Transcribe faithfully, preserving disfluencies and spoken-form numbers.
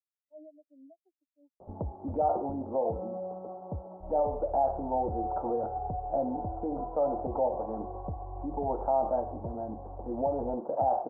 He got Elite Road. That was the acting role of his career, and things were starting to take off for him. People were contacting him, and they wanted him to act